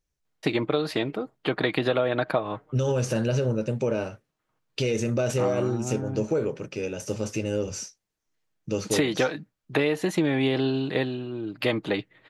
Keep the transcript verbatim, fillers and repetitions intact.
¿Siguen produciendo? Yo creí que ya lo habían acabado. No, está en la segunda temporada, que es en base al segundo Ah, juego, porque The Last of Us tiene dos, dos sí, yo juegos. de ese sí me vi el, el gameplay.